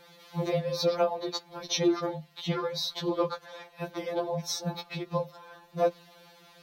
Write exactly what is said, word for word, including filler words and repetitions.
Game is surrounded by children, curious to look at the animals and people that